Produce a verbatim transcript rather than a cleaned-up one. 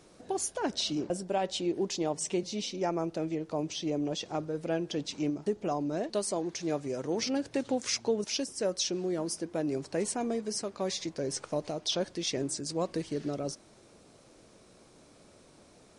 postaci z braci uczniowskiej. Dziś ja mam tę wielką przyjemność, aby wręczyć im dyplomy. To są uczniowie różnych typów szkół. Wszyscy otrzymują stypendium w tej samej wysokości. To jest kwota trzy tysiące złotych jednorazowo.